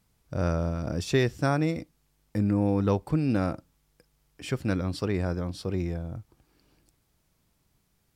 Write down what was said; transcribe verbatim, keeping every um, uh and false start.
آه الشيء الثاني إنه لو كنا شفنا العنصرية هذه عنصرية